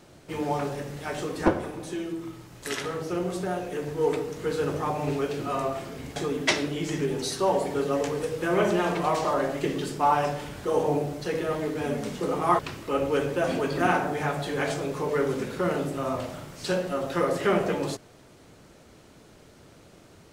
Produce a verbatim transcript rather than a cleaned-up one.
you want to actually tap into the current thermostat, it will present a problem with uh, actually being easy to install, because otherwise, now right now our product you can just buy it, go home, take it on your bed, put an arc. But with that, with that, we have to actually incorporate with the current uh, uh, current current thermostat.